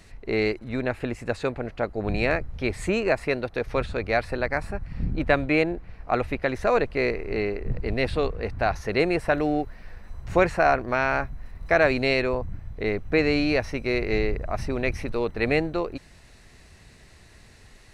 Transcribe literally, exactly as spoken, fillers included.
eh, y una felicitación para nuestra comunidad que siga haciendo este esfuerzo de quedarse en la casa, y también a los fiscalizadores, que eh, en eso está Seremi de Salud, Fuerzas Armadas, Carabineros, eh, P D I, así que eh, ha sido un éxito tremendo.